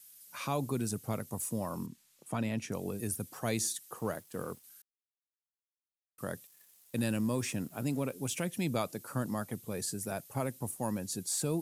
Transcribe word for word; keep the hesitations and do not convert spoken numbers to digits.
how good does a product perform? Financial, is the price correct or correct? And then emotion. I think what what strikes me about the current marketplace is that product performance, it's so